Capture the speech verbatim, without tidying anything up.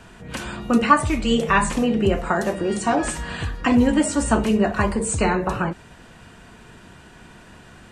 When Pastor D asked me to be a part of Ruth's House, I knew this was something that I could stand behind.